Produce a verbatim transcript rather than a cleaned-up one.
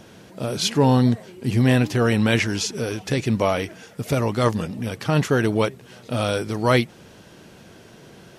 uh, strong humanitarian measures uh, taken by the federal government, uh, contrary to what uh, the right